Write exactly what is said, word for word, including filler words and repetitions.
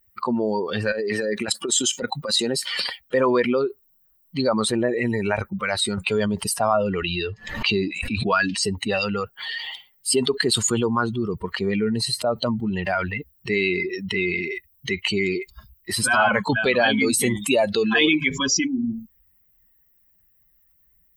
como esa, esa, las, sus preocupaciones, pero verlo, digamos, en la, en la recuperación, que obviamente estaba dolorido, que igual sentía dolor. Siento que eso fue lo más duro, porque verlo en ese estado tan vulnerable de, de, de que se claro, estaba recuperando claro, y sentía dolor. Alguien que fue sin...